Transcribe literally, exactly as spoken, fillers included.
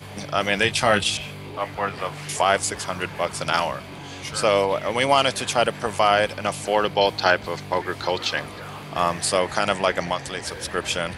I mean, they charge upwards of five, six hundred bucks an hour. Sure. So and we wanted to try to provide an affordable type of poker coaching. Um, so kind of like a monthly subscription.